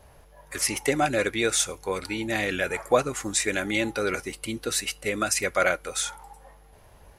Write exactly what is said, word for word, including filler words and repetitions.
El sistema nervioso coordina el adecuado funcionamiento de los distintos sistemas y aparatos.